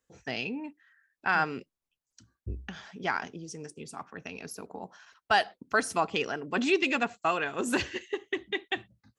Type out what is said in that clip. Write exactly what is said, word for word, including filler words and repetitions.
thing. Um, yeah, using this new software thing is so cool. But first of all, Caitlin, what did you think of the photos?